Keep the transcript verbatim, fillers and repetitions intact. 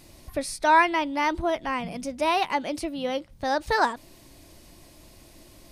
for Star ninety-nine point nine, and today I'm interviewing Philip Phillip.